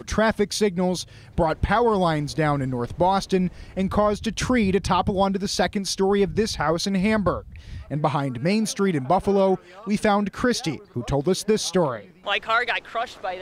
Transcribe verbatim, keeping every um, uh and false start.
Traffic signals brought power lines down in North Boston and caused a tree to topple onto the second story of this house in Hamburg. And behind Main Street in Buffalo, we found Christy, who told us this story. My car got crushed by